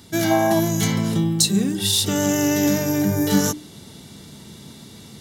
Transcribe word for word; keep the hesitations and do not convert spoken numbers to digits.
to share.